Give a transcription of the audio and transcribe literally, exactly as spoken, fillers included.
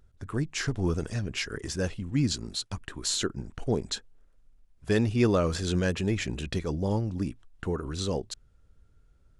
The great trouble with an amateur is that he reasons up to a certain point. Then he allows his imagination to take a long leap toward a result.